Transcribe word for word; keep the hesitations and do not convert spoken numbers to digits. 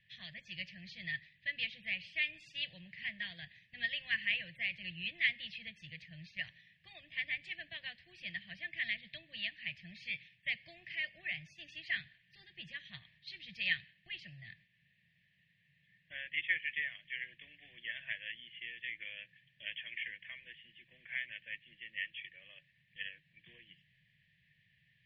好的几个城市呢，分别是在山西，我们看到了，那么另外还有在这个云南地区的几个城市啊。跟我们谈谈这份报告凸显的，好像看来是东部沿海城市在公开污染信息上做得比较好，是不是这样？为什么呢？呃，的确是这样，就是东部沿海的一些这个呃城市，他们的信息公开呢，在近些年取得了呃更多一些。